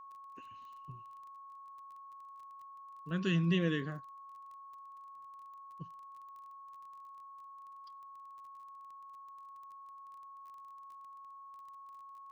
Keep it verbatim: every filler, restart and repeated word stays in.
मैं तो हिंदी में देखा।